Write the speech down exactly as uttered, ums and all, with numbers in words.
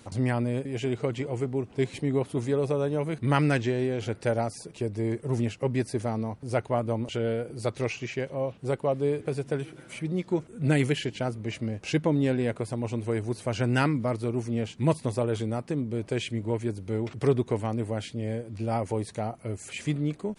zmiany, jeżeli chodzi o wybór tych śmigłowców wielozadaniowych. Mam nadzieję, że teraz, kiedy również obiecywano zakładom, że zatroszczy się o zakłady P Z L w Świdniku, najwyższy czas, byśmy przypomnieli jako samorząd województwa, że nam bardzo również mocno zależy na tym, by ten śmigłowiec był produkowany właśnie dla wojska w Świdniku.